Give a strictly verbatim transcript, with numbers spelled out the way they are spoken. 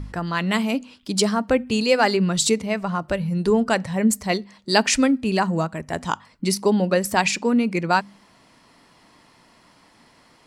का मानना है कि जहाँ पर टीले वाली मस्जिद है वहाँ पर हिंदुओं का धर्म स्थल लक्ष्मण टीला हुआ करता था, जिसको मुगल शासकों ने गिरवा